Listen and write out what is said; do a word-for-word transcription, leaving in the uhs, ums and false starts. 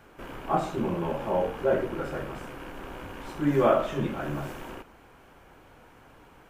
悪しき者の歯を砕いてくださいます。救いは主にあります。